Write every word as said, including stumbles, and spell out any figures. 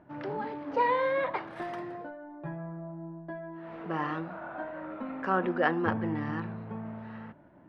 Cuaca. Bang, kalau dugaan Mak benar,